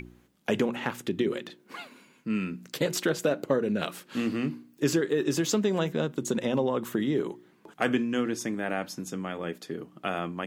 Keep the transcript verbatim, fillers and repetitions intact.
I don't have to do it. Mm. Can't stress that part enough. Mm-hmm. Is there is there something like that that's an analog for you? I've been noticing that absence in my life too. Um, my